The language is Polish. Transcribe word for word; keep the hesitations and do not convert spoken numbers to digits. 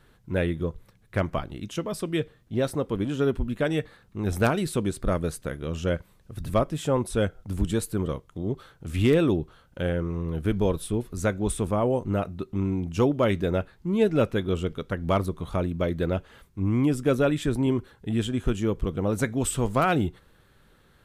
na jego kampanię. I trzeba sobie jasno powiedzieć, że Republikanie zdali sobie sprawę z tego, że w dwa tysiące dwudziestym roku wielu em, wyborców zagłosowało na m, Joe Bidena nie dlatego, że tak bardzo kochali Bidena, nie zgadzali się z nim, jeżeli chodzi o program, ale zagłosowali